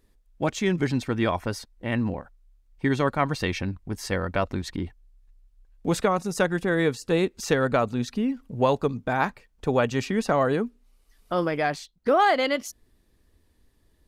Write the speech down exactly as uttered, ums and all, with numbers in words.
what she envisions for the office, and more. Here's our conversation with Sarah Godlewski. Wisconsin Secretary of State Sarah Godlewski, welcome back to Wedge Issues. How are you? Oh my gosh, good. And it's